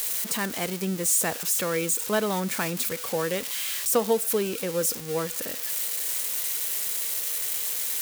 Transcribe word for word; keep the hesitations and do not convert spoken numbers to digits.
time editing this set of stories, let alone trying to record it. So hopefully it was worth it.